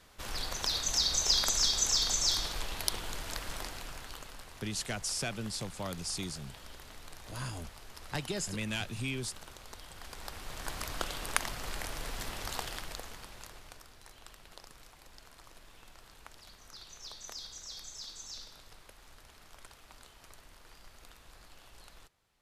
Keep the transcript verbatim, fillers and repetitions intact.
But he's got seven so far this season. Wow. I guess... I mean, that he was...